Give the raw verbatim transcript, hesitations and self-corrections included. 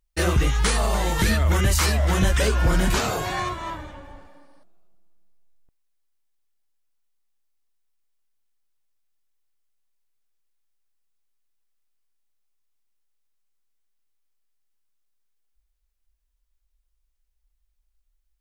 Build it. Heat wanna sheep wanna they wanna go.